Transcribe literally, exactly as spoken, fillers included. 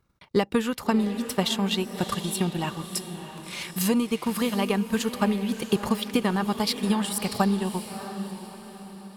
La Peugeot trois mille huit va changer votre vision de la route. Venez découvrir la gamme Peugeot trois mille huit et profitez d'un avantage client jusqu'à trois mille euros.